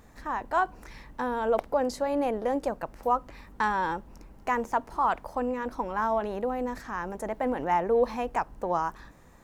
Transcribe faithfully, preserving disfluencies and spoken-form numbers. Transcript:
ค่ะก็รบกวนช่วยเน้นเรื่องเกี่ยวกับพวกการซัพพอร์ตคนงานของเราอันนี้ด้วยนะคะมันจะได้เป็นเหมือน value ให้กับตัว